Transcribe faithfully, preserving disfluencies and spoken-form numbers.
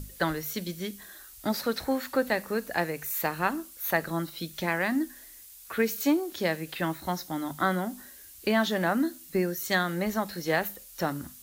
dans le C B D, on se retrouve côte à côte avec Sarah, sa grande fille Karen, Christine, qui a vécu en France pendant un an, et un jeune homme, béotien mais enthousiaste, Tom.